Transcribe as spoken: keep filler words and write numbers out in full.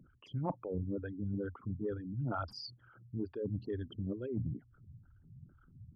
chapel where they gathered for daily mass was dedicated to Our Lady.